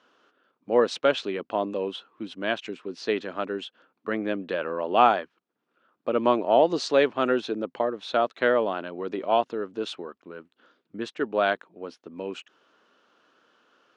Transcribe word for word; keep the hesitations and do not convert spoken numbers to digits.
more especially upon those whose masters would say to hunters, "Bring them dead or alive." But among all the slave hunters in the part of South Carolina where the author of this work lived, Mister Black was the most